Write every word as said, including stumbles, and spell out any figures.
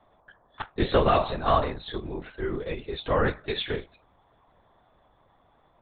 This allows an audience to move through a historic district.